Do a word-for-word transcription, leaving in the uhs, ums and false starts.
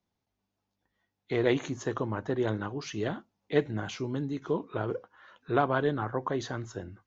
Eraikitzeko material nagusia Etna sumendiko labaren arroka izan zen.